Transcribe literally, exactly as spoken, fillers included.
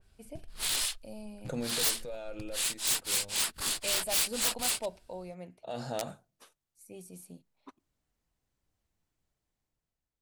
dice? Eh, Como intelectual, artístico. exacto, es un poco más pop, obviamente. Ajá. Sí, sí, sí.